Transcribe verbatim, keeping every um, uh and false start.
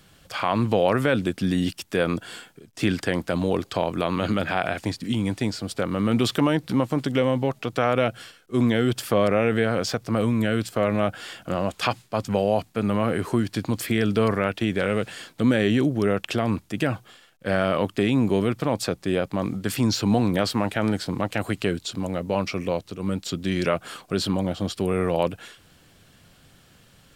Han var väldigt lik den tilltänkta måltavlan, men, men här, här finns det ju ingenting som stämmer. Men då ska man inte, man får inte glömma bort att det här är unga utförare. Vi har sett de här unga utförarna, de har tappat vapen, de har skjutit mot fel dörrar tidigare. De är ju oerhört klantiga. Eh, och det ingår väl på något sätt i att man, det finns så många som man kan, liksom, man kan skicka ut så många barnsoldater, de är inte så dyra och det är så många som står i rad.